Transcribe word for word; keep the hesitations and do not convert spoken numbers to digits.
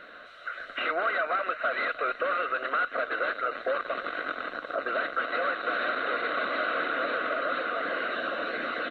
Чего я вам и советую, тоже заниматься обязательно спортом. Обязательно делать зарядку.